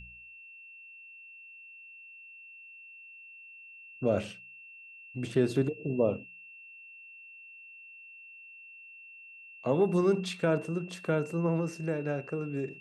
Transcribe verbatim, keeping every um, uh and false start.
Var. Bir şey söyleyeyim mi? Var. Ama bunun çıkartılıp çıkartılmamasıyla alakalı bir